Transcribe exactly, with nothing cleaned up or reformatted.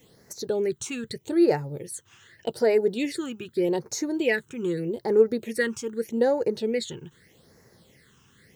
lasted only two to three hours. A play would usually begin at two in the afternoon and would be presented with no intermission.